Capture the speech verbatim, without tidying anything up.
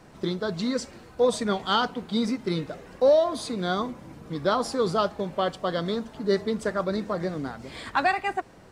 trinta dias, ou se não, ato quinze e trinta. Ou se não, me dá o seu usado como parte de pagamento, que de repente você acaba nem pagando nada. Agora que essa